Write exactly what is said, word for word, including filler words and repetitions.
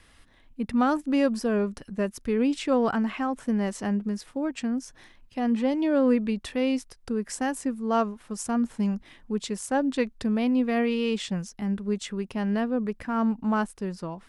It must be observed that spiritual unhealthiness and misfortunes can generally be traced to excessive love for something which is subject to many variations and which we can never become masters of.